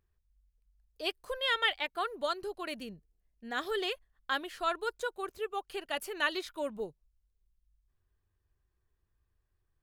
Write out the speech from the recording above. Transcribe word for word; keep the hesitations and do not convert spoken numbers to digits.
এক্ষুণি আমার অ্যাকাউন্ট বন্ধ করে দিন, নাহলে আমি সর্বোচ্চ কর্তৃপক্ষের কাছে নালিশ করব।